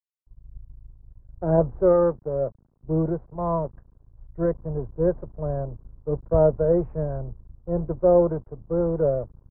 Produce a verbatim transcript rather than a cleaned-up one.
I observed a Buddhist monk, strict in his discipline, but privation, and devoted to Buddha,